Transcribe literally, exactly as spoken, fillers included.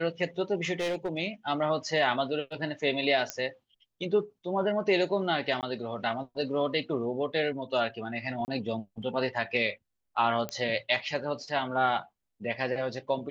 ক্ষেত্রে তো বিষয়টা এরকমই, আমরা হচ্ছে আমাদের ওখানে ফ্যামিলি আছে, কিন্তু তোমাদের মতো এরকম না আর কি। আমাদের গ্রহটা আমাদের গ্রহটা একটু রোবটের মতো আর কি, মানে এখানে অনেক যন্ত্রপাতি থাকে। আর হচ্ছে একসাথে হচ্ছে আমরা দেখা যায় হচ্ছে